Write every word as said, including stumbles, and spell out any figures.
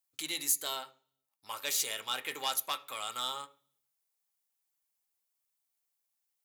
कितें दिसता, म्हाका शॅर मार्केट वाचपाक कळना?